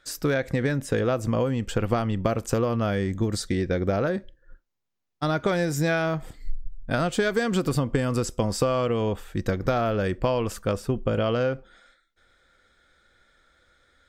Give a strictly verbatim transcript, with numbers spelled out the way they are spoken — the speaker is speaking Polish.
stu jak nie więcej lat z małymi przerwami, Barcelona i Górski i tak dalej. A na koniec dnia, ja, znaczy ja wiem, że to są pieniądze sponsorów i tak dalej, Polska, super, ale